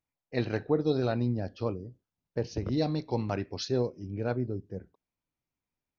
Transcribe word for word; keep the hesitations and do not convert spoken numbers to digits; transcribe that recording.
El recuerdo de la Niña Chole perseguíame con mariposeo ingrávido y terco.